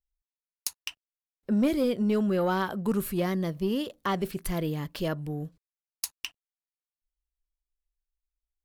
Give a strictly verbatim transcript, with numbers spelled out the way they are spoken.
Mary nĩ ũmwe wa ngurubu ya nathi a thibitarĩ ya Kiambu.